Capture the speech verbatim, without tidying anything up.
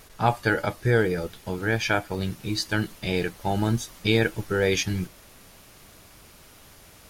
After a period of reshuffling Eastern Air Command's air operation began.